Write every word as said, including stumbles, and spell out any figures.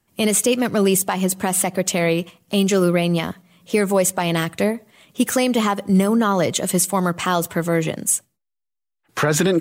In a statement released by his press secretary, Angel Urena, here voiced by an actor, he claimed to have no knowledge of his former pal's perversions. President